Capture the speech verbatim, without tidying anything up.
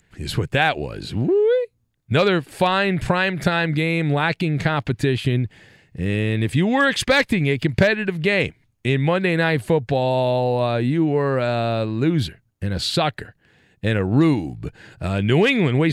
is what that was. Woo-wee. Another fine primetime game lacking competition. And if you were expecting a competitive game in Monday Night Football, uh, you were a loser and a sucker and a rube. Uh, New England wasted